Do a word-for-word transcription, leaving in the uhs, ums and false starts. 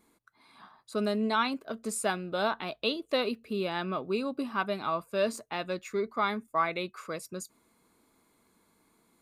So on the ninth of December at eight thirty p m, we will be having our first ever True Crime Friday Christmas